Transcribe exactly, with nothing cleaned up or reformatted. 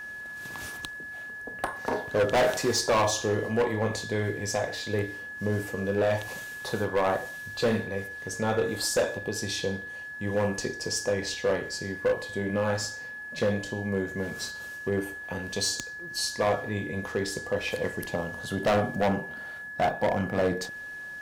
Go back to your star screw, and what you want to do is actually move from the left to the right gently, because now that you've set the position, you want it to stay straight. So you've got to do nice, gentle movements with, and just slightly increase the pressure every time, because we don't want that bottom blade to